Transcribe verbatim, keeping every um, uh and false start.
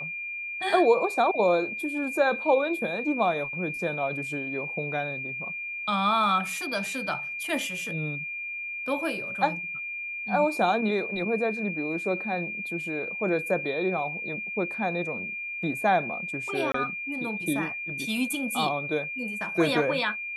哎，我我想我就是在泡温泉的地方也会见到，就是有烘干的地方。啊，是的，是的，确实是嗯，都会有这种哎地方。哎，嗯。我想你你会在这里，比如说看，就是或者在别的地方也会看那种比赛嘛，就是会呀，运体体育动比赛、比，体育竞技、嗯，对竞技赛会对对，呀会呀。